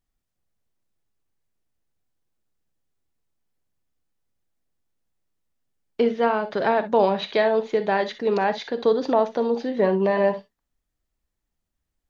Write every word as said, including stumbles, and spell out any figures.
Exato. Ah, bom, acho que a ansiedade climática todos nós estamos vivendo, né?